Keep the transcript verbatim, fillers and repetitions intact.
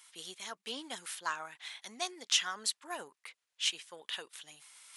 Maybe there'll be no flower, and then the charm's broke, she thought hopefully.